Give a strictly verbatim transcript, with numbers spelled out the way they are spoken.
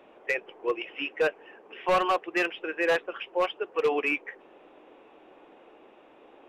Centro Qualifica, de forma a podermos trazer esta resposta para Ourique